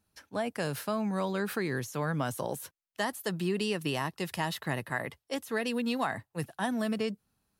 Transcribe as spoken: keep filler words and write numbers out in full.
Like a foam roller for your sore muscles. That's the beauty of the Active Cash credit card. It's ready when you are with unlimited